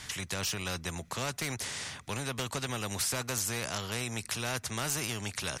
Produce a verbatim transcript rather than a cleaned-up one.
שליטה של הדמוקרטים. בואו נדבר קודם על המושג הזה, ערי מקלט. מה זה עיר מקלט?